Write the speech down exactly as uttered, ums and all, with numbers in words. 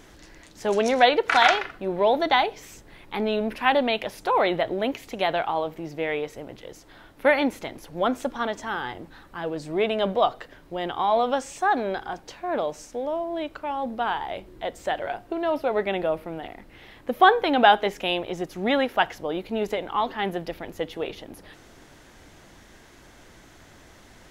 So when you're ready to play, you roll the dice and you try to make a story that links together all of these various images. For instance, once upon a time, I was reading a book when all of a sudden a turtle slowly crawled by, et cetera. Who knows where we're going to go from there? The fun thing about this game is it's really flexible. You can use it in all kinds of different situations.